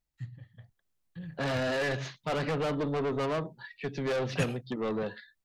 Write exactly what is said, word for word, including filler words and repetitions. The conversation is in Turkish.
Ee, evet, para kazandırmadığı zaman kötü bir alışkanlık gibi oluyor.